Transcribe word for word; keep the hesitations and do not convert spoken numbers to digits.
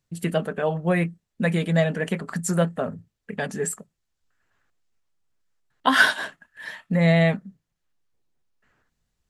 生きてたとか覚えなきゃいけないのとか結構苦痛だったって感じですか？あ、ね